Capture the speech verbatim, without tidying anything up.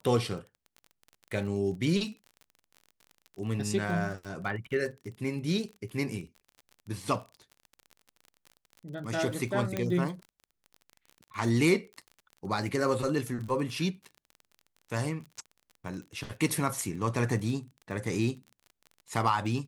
ستاشر كانوا بي، ومن كاسيكو. آه، بعد كده اتنين دي اتنين ايه بالظبط. ده انت ماشيه جبتها بسيكونس منين كده، دي؟ فاهم؟ حليت وبعد كده بظلل في البابل شيت، فاهم؟ فشكيت في نفسي اللي هو تلاتة دي تلاتة ايه سبعة بي